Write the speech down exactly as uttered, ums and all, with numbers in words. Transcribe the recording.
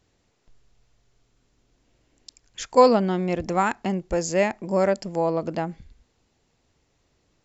школа номер два нпз город вологда